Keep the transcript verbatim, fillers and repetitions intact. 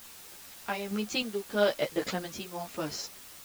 I am meeting Luca at the Clementi Mall first